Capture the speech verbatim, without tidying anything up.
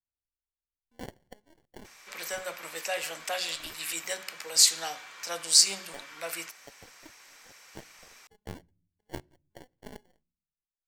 Pretende aproveitar as vantagens do dividendo populacional, traduzindo na vida.